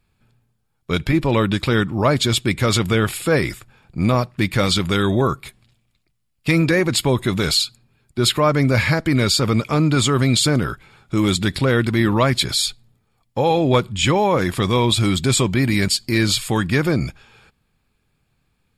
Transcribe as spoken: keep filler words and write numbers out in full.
But people are declared righteous because of their faith, not because of their work. King David spoke of this, describing the happiness of an undeserving sinner who is declared to be righteous. Oh, what joy for those whose disobedience is forgiven!